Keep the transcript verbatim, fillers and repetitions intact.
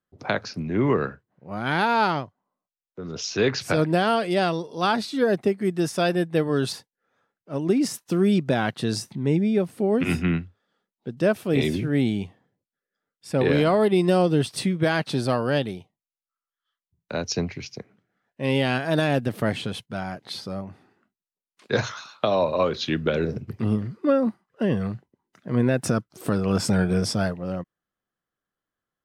Pack's newer. Wow. Than the six pack. So now, yeah, last year I think we decided there was at least three batches, maybe a fourth, mm-hmm. but definitely maybe. three. So yeah. we already know there's two batches already. That's interesting. And yeah, and I had the freshest batch, so. Yeah. Oh, oh, so you're better than me. Mm-hmm. Well, I know. I mean, that's up for the listener to decide whether.